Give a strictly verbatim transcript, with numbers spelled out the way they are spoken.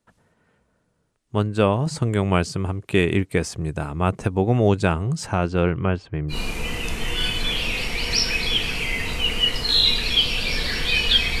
먼저 성경 말씀 함께 읽겠습니다. 마태복음 오 장 사 절 말씀입니다.